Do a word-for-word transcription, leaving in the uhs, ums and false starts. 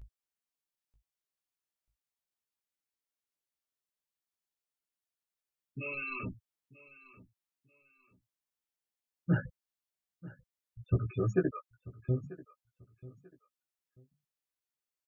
ちょっと気のせいか、ちょっと気のせいか、ちょっと気のせいか。